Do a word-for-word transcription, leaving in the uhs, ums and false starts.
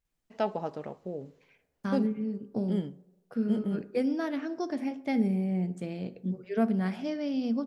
했다고 하더라고. 그, 나는 어, 응, 응, 그 응, 옛날에 한국에 살 때는 이제 뭐 응, 유럽이나 해외 호,